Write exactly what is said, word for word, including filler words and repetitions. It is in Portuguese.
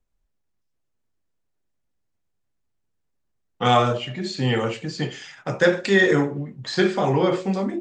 Ah, acho que sim, eu acho que sim. Até porque eu- o que você falou é fundamental.